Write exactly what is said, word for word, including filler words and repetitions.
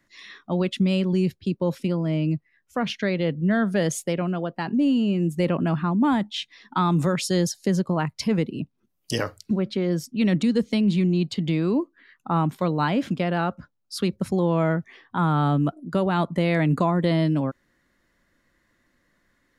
uh, which may leave people feeling frustrated, nervous. They don't know what that means. They don't know how much, um, versus physical activity, yeah, which is, you know, do the things you need to do um, for life. Get up, sweep the floor, um, go out there and garden or